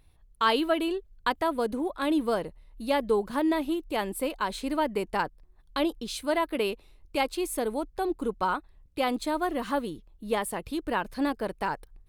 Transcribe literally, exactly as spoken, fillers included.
आईवडील आता वधू आणि वर या दोघांनाही त्यांचे आशीर्वाद देतात आणि ईश्वराकडे त्याची सर्वोत्तम कृपा त्यांच्यावर रहावी यासाठी प्रार्थना करतात.